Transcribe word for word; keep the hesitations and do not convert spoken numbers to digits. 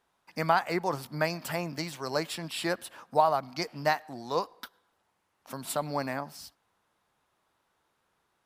Am I able to maintain these relationships while I'm getting that look from someone else?